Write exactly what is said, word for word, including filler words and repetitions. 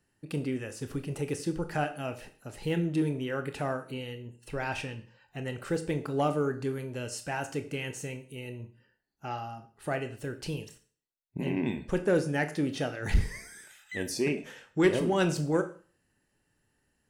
We can do this. If we can take a supercut of, of him doing the air guitar in Thrashin', and then Crispin Glover doing the spastic dancing in uh, Friday the thirteenth, and mm. put those next to each other and see which yep. ones work.